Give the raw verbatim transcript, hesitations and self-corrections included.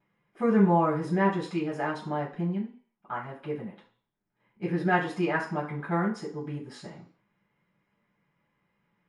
Furthermore, His Majesty has asked my opinion. I have given it. If His Majesty asks my concurrence, it will be the same.